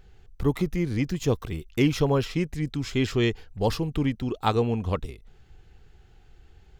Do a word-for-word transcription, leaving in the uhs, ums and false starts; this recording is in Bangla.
প্রকৃতির ঋতুচক্রে এই সময় শীত ঋতু শেষ হয়ে বসন্ত ঋতুর আগমন ঘটে